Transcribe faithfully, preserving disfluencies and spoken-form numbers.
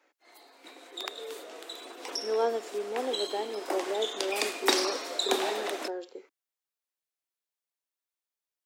Милана Филимонова, Даня управляет Милана Филимонова каждый.